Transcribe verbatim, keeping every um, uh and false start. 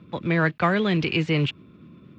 Merrick Garland is in